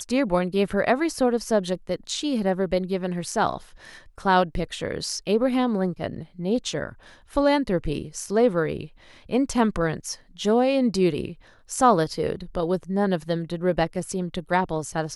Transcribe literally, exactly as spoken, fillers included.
Dearborn gave her every sort of subject that she had ever been given herself: cloud pictures, Abraham Lincoln, nature, philanthropy, slavery, intemperance, joy and duty, solitude, but with none of them did Rebecca seem to grapple satisfactorily.